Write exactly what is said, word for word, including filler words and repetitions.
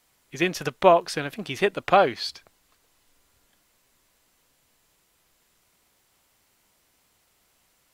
He's into the box, and I think he's hit the post.